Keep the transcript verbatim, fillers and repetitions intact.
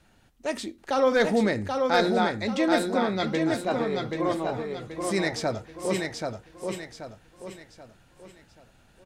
Εντάξει, καλοδεχούμενοι. Αλλά δεν εύκολο να μπαίνει στην εξάδα.